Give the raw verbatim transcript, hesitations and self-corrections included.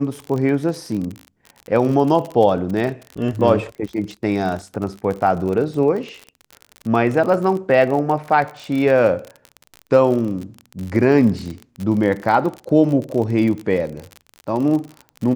dos Correios assim. É um monopólio, né? Uhum. Lógico que a gente tem as transportadoras hoje, mas elas não pegam uma fatia tão grande do mercado como o Correio pega. Então não, não